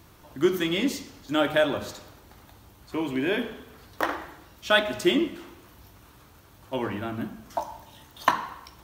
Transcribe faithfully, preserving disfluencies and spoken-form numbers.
The good thing is, there's no catalyst. So all we do, shake the tin. I've already done that.